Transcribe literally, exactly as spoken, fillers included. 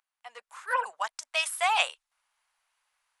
And the crew, what did they say?